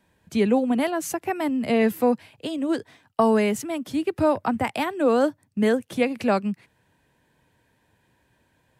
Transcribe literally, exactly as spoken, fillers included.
dialog, men ellers så kan man øh, få en ud og øh, simpelthen kigge på, om der er noget med kirkeklokken,